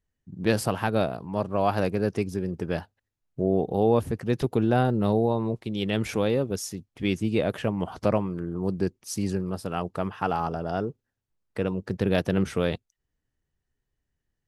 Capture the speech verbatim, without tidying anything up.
بيحصل حاجة مرة واحدة كده تجذب انتباه. وهو فكرته كلها ان هو ممكن ينام شوية بس بتيجي اكشن محترم لمدة سيزون مثلا او كام حلقة على الاقل، كده ممكن ترجع تنام شوية.